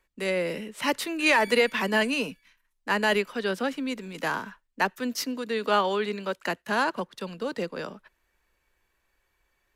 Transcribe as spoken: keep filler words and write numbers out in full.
네, 사춘기 아들의 반항이 나날이 커져서 힘이 듭니다. 나쁜 친구들과 어울리는 것 같아 걱정도 되고요.